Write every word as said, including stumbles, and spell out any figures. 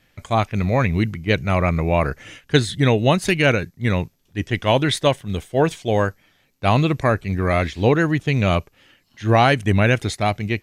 o'clock in the morning, we'd be getting out on the water. Because, you know, once they got a, you know, they take all their stuff from the fourth floor down to the parking garage, load everything up, drive. They might have to stop and get